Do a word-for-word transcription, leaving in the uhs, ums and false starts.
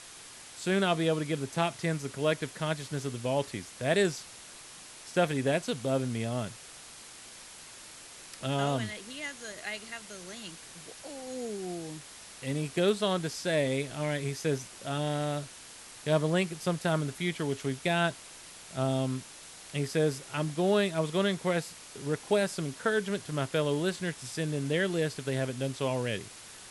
Soon I'll be able to give the top tens the collective consciousness of the Vaulties. That is, Stephanie, that's above and beyond. Um, oh, and he has a, I have the link. Oh. And he goes on to say, all right, he says, uh, you have a link at some time in the future, which we've got. Um, he says, I'm going, I was going to request, request some encouragement to my fellow listeners to send in their list if they haven't done so already.